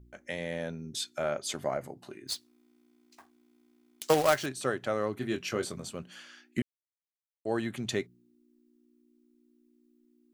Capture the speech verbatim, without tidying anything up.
and uh, survival, please. Oh, actually, sorry, Tyler, I'll give you a choice on this one. You, or you can take